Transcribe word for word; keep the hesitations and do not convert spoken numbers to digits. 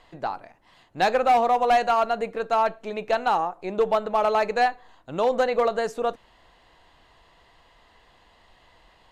ಇದ್ದಾರೆ. ನಗರದ ಹೊರವಲಯದ ಅನಧಿಕೃತ ಕ್ಲಿನಿಕ್ ಅನ್ನ ಇಂದು ಬಂದ್ ಮಾಡಲಾಗಿದೆ. ನೋಂದಣಿಗೊಳ್ಳದೆ ಸುರತ್